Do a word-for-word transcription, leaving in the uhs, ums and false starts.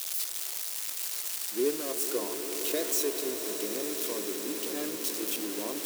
Wilna's gone. Cat City again for the weekend if you want